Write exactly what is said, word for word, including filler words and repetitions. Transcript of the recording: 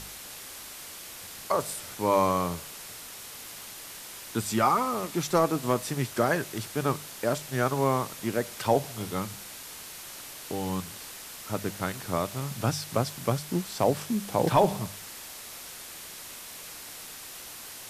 Das war... Das Jahr gestartet war ziemlich geil. Ich bin am ersten Januar direkt tauchen gegangen und hatte keinen Kater. Was, was, was du? Saufen? Tauchen? Tauchen.